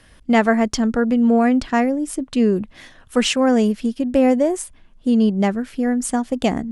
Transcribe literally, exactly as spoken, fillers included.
Never had temper been more entirely subdued, for surely if he could bear this, he need never fear himself again.